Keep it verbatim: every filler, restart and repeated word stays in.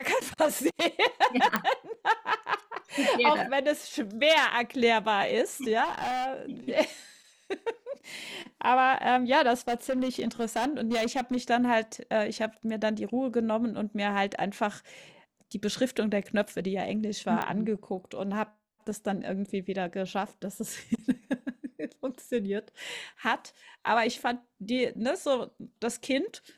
kann passieren. Ja. Ja. Auch wenn es schwer erklärbar ist, ja. Äh, aber ähm, ja, das war ziemlich interessant und ja, ich habe mich dann halt, äh, ich habe mir dann die Ruhe genommen und mir halt einfach die Beschriftung der Knöpfe, die ja Englisch war, mhm. angeguckt und habe das dann irgendwie wieder geschafft, dass es funktioniert hat. Aber ich fand die, ne, so das Kind